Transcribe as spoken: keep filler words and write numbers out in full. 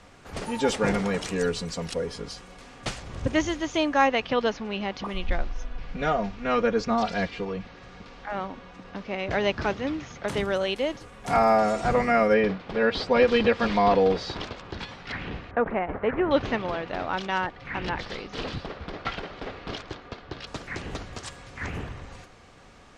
He just randomly appears in some places. But this is the same guy that killed us when we had too many drugs. No, no, that is not actually. Oh, okay. Are they cousins? Are they related? Uh, I don't know. They they're slightly different models. Okay, they do look similar though. I'm not I'm not crazy.